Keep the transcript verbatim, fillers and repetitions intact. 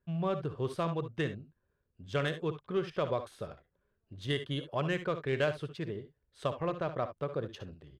ମହମ୍ମଦ ହୁସାମୁଦ୍ଦିନ୍ ଜଣେ ଉତ୍କୃଷ୍ଟ ବକ୍ସର, ଯିଏକି ଅନେକ କ୍ରୀଡ଼ା ସୂଚୀରେ ସଫଳତା ପ୍ରାପ୍ତ କରିଛନ୍ତି ।